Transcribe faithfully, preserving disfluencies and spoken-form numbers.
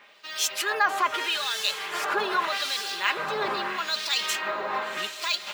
悲痛な叫びを上げ救いを求める何十人もの大地。一体